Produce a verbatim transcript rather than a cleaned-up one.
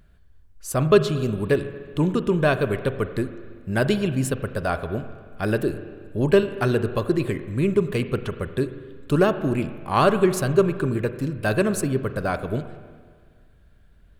சம்பஜியின் உடல் துண்டு துண்டாக வெட்டப்பட்டு நதியில் வீசப்பட்டதாகவும் அல்லது உடல் அல்லது பகுதிகள் மீண்டும் கைப்பற்றப்பட்டு துலாப்பூரில் ஆறுகள் சங்கமிக்கும் இடத்தில் தகனம் செய்யப்பட்டதாகவும்